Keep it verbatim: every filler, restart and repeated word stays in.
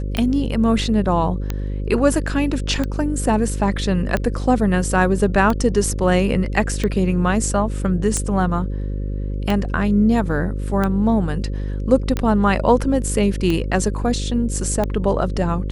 any emotion at all. It was a kind of chuckling satisfaction at the cleverness I was about to display in extricating myself from this dilemma, and I never, for a moment, looked upon my ultimate safety as a question susceptible of doubt.